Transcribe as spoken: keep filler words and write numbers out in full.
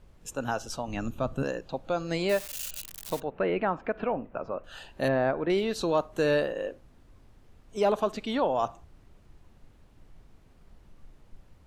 den här säsongen, för att eh, toppen är topp åtta är ganska trångt alltså. Eh, och det är ju så att eh, i alla fall tycker jag att